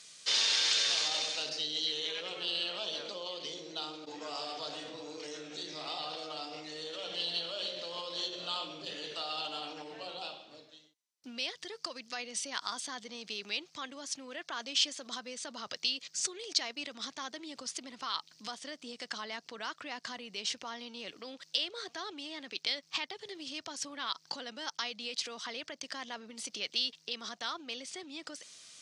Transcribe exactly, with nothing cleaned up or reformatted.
මේ අතර කොවිඩ් වෛරසය ආසාදනය වීමෙන් පඬුවස් නුවර ප්‍රාදේශීය සභාවේ සභාපති සුනිල් ජයවීර මහතාද මිය ගොස් තිබෙනවා. වසර තිහක කාලයක් පුරා ක්‍රියාකාරී දේශපාලනයේ නියැලුණු ඒ මහතා මිය යන විට හැට වන විහේ පසු වුණා. කොළඹ අයි ඩී එච් රෝහලේ ප්‍රතිකාර ලැබමින් සිටියදී ඒ මහතා මෙලෙස මිය ගොස්